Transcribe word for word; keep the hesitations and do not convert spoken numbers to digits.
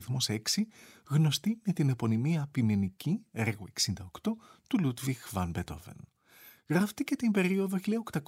αριθμός έξι, γνωστή με την επωνυμία ποιμενική έργο εξήντα οκτώ του Λούντβιχ βαν Μπετόβεν. Γράφτηκε την περίοδο χίλια οκτακόσια